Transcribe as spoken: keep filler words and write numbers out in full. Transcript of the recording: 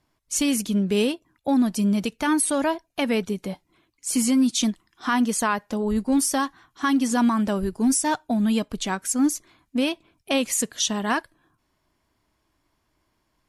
Sezgin Bey onu dinledikten sonra evet dedi. Sizin için hangi saatte uygunsa, hangi zamanda uygunsa onu yapacaksınız ve el sıkışarak